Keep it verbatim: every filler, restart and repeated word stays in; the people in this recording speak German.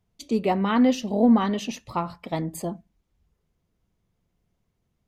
die germanisch-romanische Sprachgrenze.